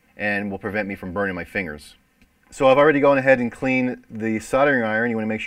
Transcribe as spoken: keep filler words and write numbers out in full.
and will prevent me from burning my fingers. So I've already gone ahead and cleaned the soldering iron. You want to make